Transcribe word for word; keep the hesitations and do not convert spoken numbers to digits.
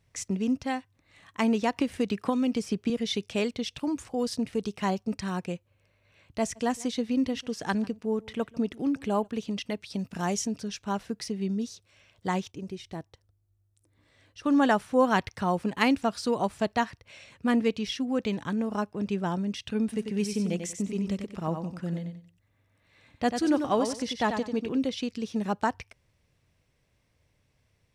nächsten Winter, eine Jacke für die kommende sibirische Kälte, Strumpfhosen für die kalten Tage. Das klassische Winterschlussangebot lockt mit unglaublichen Schnäppchenpreisen so Sparfüchse wie mich leicht in die Stadt. Schon mal auf Vorrat kaufen, einfach so auf Verdacht, man wird die Schuhe, den Anorak und die warmen Strümpfe gewiss im nächsten Winter gebrauchen können. Dazu noch ausgestattet mit unterschiedlichen Rabatt